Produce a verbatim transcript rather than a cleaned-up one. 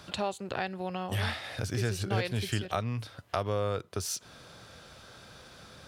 tausend Einwohner. Oder? Ja, das ist jetzt hört nicht viel an, aber das